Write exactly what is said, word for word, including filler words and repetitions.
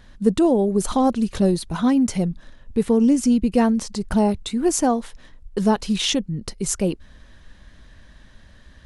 The door was hardly closed behind him before Lizzie began to declare to herself that he shouldn't escape.